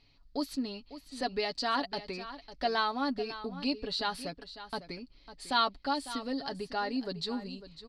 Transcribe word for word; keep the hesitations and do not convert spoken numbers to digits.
ਉਸ ਨੇ ਸੱਭਿਆਚਾਰ ਅਤੇ ਕਲਾਵਾਂ ਦੇ ਉੱਘੇ ਪ੍ਰਸ਼ਾਸਕ ਅਤੇ ਸਾਬਕਾ ਸਿਵਲ ਅਧਿਕਾਰੀ ਵਜੋਂ ਵੀ